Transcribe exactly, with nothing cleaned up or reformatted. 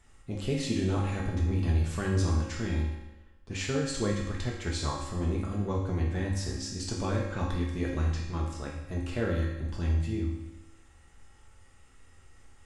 In case you do not happen to meet any friends on the train, the surest way to protect yourself from any unwelcome advances is to buy a copy of the Atlantic Monthly and carry it in plain view.